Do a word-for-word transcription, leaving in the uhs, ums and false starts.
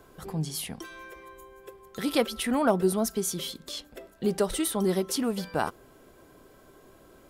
conditions. Récapitulons leurs besoins spécifiques. Les tortues sont des reptiles ovipares.